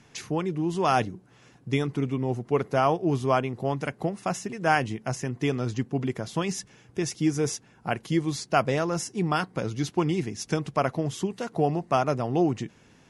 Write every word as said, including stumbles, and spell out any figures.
smartphone do usuário. Dentro do novo portal, o usuário encontra com facilidade as centenas de publicações, pesquisas, arquivos, tabelas e mapas disponíveis, tanto para consulta como para download.